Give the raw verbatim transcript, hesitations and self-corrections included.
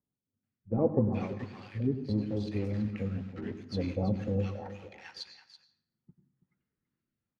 Valproate is very crucial during pregnancy when valproic acid.